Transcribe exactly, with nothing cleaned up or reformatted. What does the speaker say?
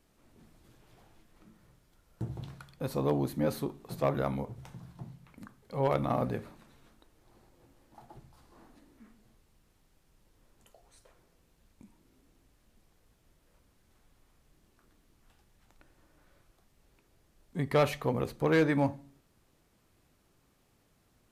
E sad ovu smjesu stavljamo ovaj nadev. I kašikom rasporedimo.